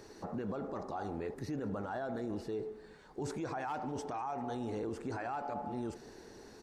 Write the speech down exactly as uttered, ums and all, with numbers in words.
अपने बल पर कायम है, किसी ने बनाया नहीं उसे, उसकी हयात मुस्तआर नहीं है, उसकी हयात अपनी